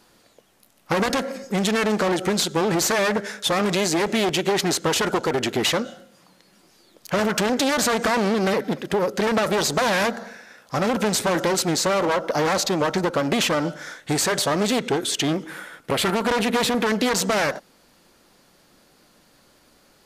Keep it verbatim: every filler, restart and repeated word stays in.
I met an engineering college principal. He said, Swamiji's A P education is pressure cooker education. However, twenty years I come, in my, two, three and a half years back, another principal tells me, sir, what? I asked him, what is the condition? He said, Swamiji, stream pressure cooker education twenty years back.